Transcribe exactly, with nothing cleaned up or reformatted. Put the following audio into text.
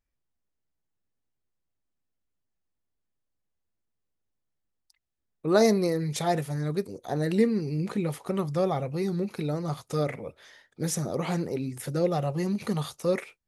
والله يعني مش عارف، انا لو جيت انا ليه ممكن لو فكرنا في دولة عربية، ممكن لو انا هختار مثلا اروح انقل في دولة عربية، ممكن اختار